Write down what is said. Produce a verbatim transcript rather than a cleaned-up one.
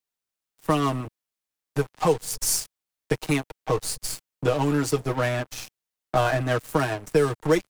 from the hosts, the camp hosts, the owners of the ranch uh, and their friends. They were great